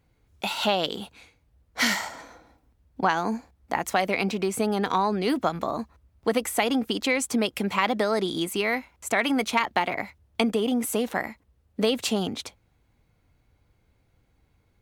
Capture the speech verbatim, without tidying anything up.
Hey. Well, that's why they're introducing an all-new Bumble, with exciting features to make compatibility easier, starting the chat better, and dating safer. They've changed.